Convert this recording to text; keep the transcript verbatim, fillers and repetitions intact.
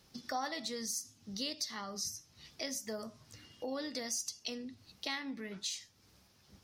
The college's gatehouse is the oldest in Cambridge.